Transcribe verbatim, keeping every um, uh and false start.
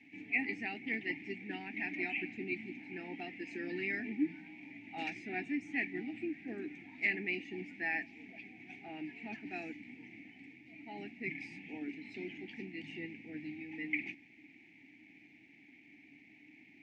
yeah. is out there that did not have the opportunity to know about this earlier. Mm-hmm. uh, so as I said, we're looking for animations that um, talk about politics or the social condition or the human